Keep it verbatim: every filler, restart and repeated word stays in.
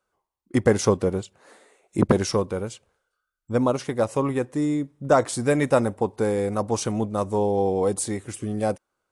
Οι περισσότερες. Οι περισσότερες. Δεν μ' αρέσει και καθόλου γιατί, εντάξει, δεν ήταν ποτέ να μπω σε mood να δω έτσι χριστουγεννιάτικη